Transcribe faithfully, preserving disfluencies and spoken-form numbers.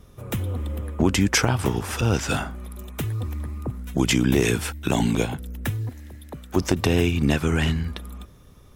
Would you travel further? Would you live longer? Would the day never end?